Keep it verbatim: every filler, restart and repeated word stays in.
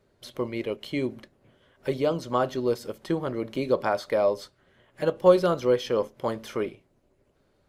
per meter cubed, a Young's modulus of two hundred gigapascals, and a Poisson's ratio of zero point three.